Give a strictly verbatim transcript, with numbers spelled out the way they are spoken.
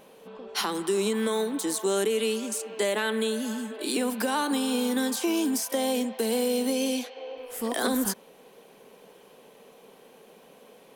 How do you know just what it is that I need? You've got me in a dream state, baby. I'm